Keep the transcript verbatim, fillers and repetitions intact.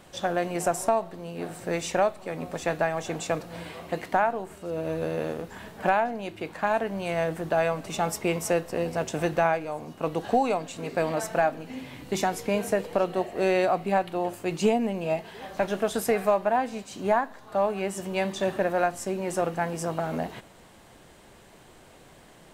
Szalenie zasobni w środki, oni posiadają osiemdziesiąt hektarów, pralnie, piekarnie, wydają tysiąc pięćset, znaczy wydają, produkują ci niepełnosprawni tysiąc pięćset obiadów dziennie. Także proszę sobie wyobrazić, jak to jest w Niemczech rewelacyjnie zorganizowane.